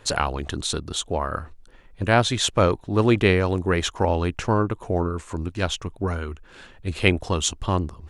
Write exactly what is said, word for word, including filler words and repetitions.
"It's Allington," said the squire. And as he spoke, Lily Dale and Grace Crawley turned a corner from the Guestwick road and came close upon them.